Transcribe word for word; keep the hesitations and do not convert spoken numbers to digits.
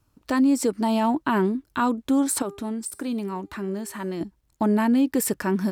सप्तानि जोबनायाव आं आउटडुर सावथुन स्क्रिनिंआव थांनो सानो, अन्नानै गोसोखांहो।